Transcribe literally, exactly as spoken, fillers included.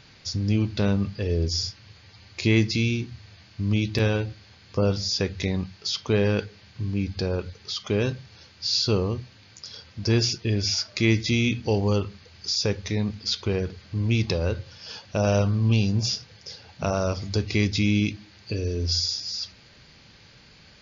Newton is kg meter per second square meter square. So this is kg over second square meter, uh, means uh, the kg is